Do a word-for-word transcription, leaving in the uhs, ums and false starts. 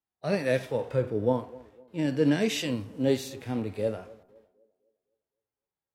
I think that's what people want. You know, the nation needs to come together.